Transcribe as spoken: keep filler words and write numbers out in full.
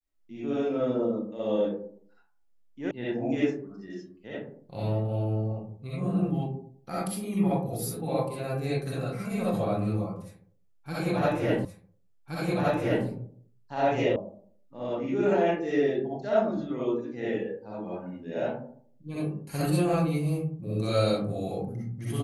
이거는 어 예, 동계에서 문제지게. 어, 이거는 뭐 딱히 막 없을 것 같긴 한데 그래도 하계가 더 맞는 것 같아. 하계가 맞는 것 하계, 같아. 하계가 맞는 것 하계, 같아. 하계요. 어 이걸 할 때 복잡한 주로 어떻게 하고 하는데요? 그냥 단순하게 해. 뭔가 뭐